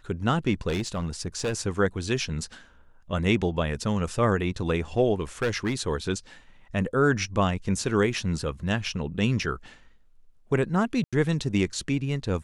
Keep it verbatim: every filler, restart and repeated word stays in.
could not be placed on the successive requisitions, unable by its own authority to lay hold of fresh resources, and urged by considerations of national danger, would it not be driven to the expedient of